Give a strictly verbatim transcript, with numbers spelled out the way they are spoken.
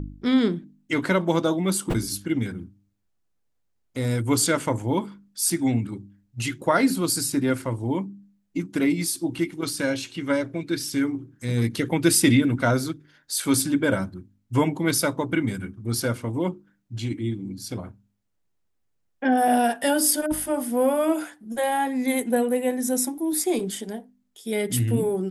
Hum, Eu quero abordar algumas coisas. Primeiro, é, você é a favor? Segundo, de quais você seria a favor? E três, o que que você acha que vai acontecer, é, que aconteceria, no caso, se fosse liberado? Vamos começar com a primeira. Você é a favor de, e, sei lá. ah, eu sou a favor da, le- da legalização consciente, né? Que é tipo, Uhum.